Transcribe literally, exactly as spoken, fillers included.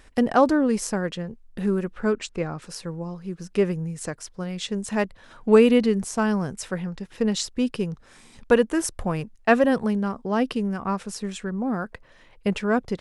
An elderly sergeant who had approached the officer while he was giving these explanations had waited in silence for him to finish speaking, but at this point, evidently not liking the officer's remark, interrupted